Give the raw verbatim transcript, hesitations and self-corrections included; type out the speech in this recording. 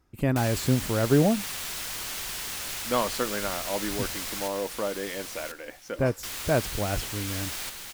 Can I assume for everyone? No, certainly not. I'll be working tomorrow, Friday, and Saturday. So that's that's blasphemy, man.